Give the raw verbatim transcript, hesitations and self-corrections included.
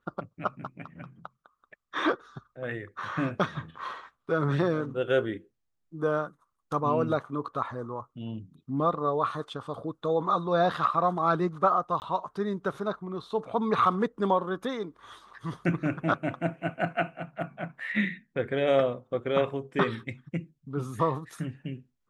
ايوه. تمام. ده غبي. ده طب هقول مم. لك نكتة حلوة. مم. مرة واحد شاف أخوه التوأم قال له: يا أخي حرام عليك بقى، طهقتني، أنت فينك من الصبح، أمي حمتني مرتين. فاكرها فاكرها خد تاني. بالظبط.